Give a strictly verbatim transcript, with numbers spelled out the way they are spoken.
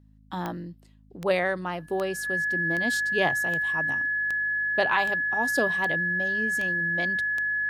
um, where my voice was diminished. Yes, I have had that. But I have also had amazing mentors